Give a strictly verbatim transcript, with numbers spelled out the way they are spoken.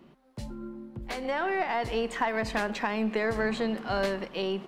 And now we're at a Thai restaurant trying their version of a